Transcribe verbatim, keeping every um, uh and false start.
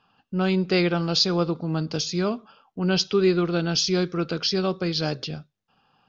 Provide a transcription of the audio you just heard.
No integra en la seua documentació un estudi d'ordenació i protecció del paisatge.